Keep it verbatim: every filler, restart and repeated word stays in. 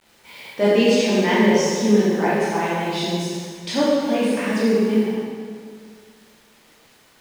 that these tremendous human rights violations took place as we knew.